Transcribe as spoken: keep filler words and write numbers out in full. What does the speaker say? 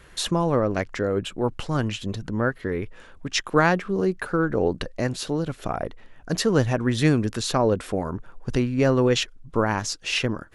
Smaller electrodes were plunged into the mercury, which gradually curdled and solidified until it had resumed the solid form with a yellowish brass shimmer.